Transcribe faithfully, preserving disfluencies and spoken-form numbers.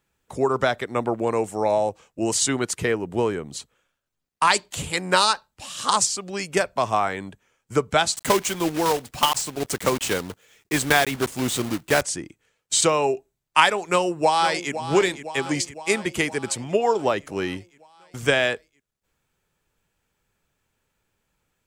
quarterback at number one overall. We'll assume it's Caleb Williams. I cannot possibly get behind the best coach in the world possible to coach him is Matt Eberflus and Luke Getsy. So I don't know why no, it why, wouldn't why, at least why, indicate why, that it's more likely why, that